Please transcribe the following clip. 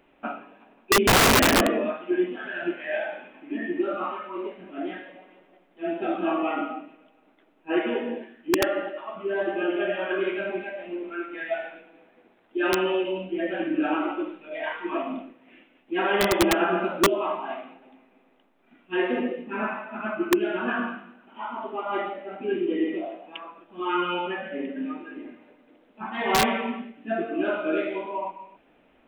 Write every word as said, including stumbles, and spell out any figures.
Kita bahwa Indonesia dan negara dia juga pakai politik sebanyak yang bisa melawan. Hal itu dia apabila dibandingkan dengan Amerika Serikat yang merupakan negara yang biasa digunakan untuk sebagai acuan, yang hanya menggunakan sebuah partai. Hal itu sangat sangat berguna karena saat satu partai terpilih menjadi seorang presiden dan wakilnya, partai lain bisa berguna sebagai kontrol